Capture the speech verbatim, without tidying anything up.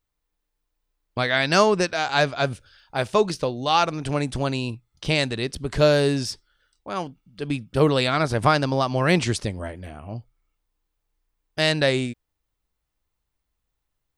Like, I know that I've I've I've focused a lot on the twenty twenty candidates because, well, to be totally honest, I find them a lot more interesting right now. And I